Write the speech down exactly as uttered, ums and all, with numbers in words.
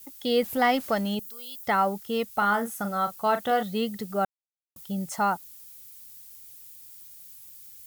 केचलाई पनि दुई टाउके पालसँग cutter rigged गर्न सकिन्छ।